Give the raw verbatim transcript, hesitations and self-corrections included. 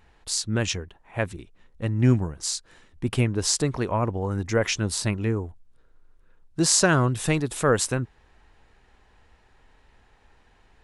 measured, heavy, and numerous, became distinctly audible in the direction of Saint Leu. This sound, faint at first, then